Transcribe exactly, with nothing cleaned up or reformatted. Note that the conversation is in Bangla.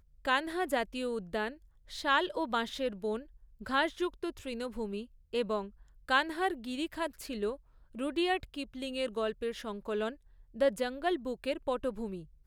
কান্হা জাতীয় উদ্যান শাল ও বাঁশের বন, ঘাসযুক্ত তৃণভূমি এবং কানহার গিরিখাত ছিল রুডইয়ার্ড কিপলিংয়ের গল্পের সংকলন দ্য জঙ্গল বুকের পটভূমি।